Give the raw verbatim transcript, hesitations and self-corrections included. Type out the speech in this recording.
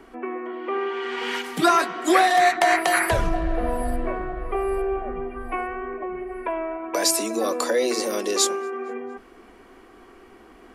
Westy, you going crazy on this one.